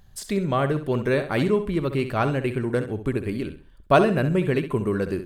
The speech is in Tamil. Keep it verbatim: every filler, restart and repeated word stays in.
ஹோல்ஸ்டீன் மாடு போன்ற ஐரோப்பிய வகை கால்நடைகளுடன் ஒப்பிடுகையில் பல நன்மைகளைக் கொண்டுள்ளது.